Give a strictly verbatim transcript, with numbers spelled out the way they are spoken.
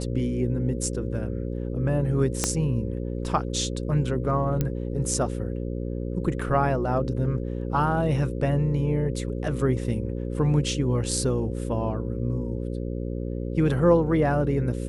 to be in the midst of them, a man who had seen, touched, undergone, and suffered, who could cry aloud to them, "I have been near to everything from which you are so far removed." He would hurl reality in the